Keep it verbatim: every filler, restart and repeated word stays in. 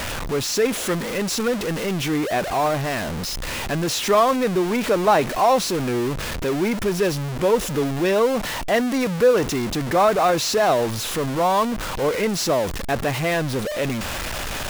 were safe from insolent and injury at our hands. And the strong and the weak alike also knew that we possessed both the will and the ability to guard ourselves from wrong or insult at the hands of any.